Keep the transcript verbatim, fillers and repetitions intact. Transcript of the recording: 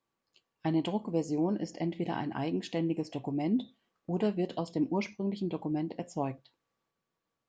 Eine Druckversion ist entweder ein eigenständiges Dokument oder wird aus dem ursprünglichen Dokument erzeugt.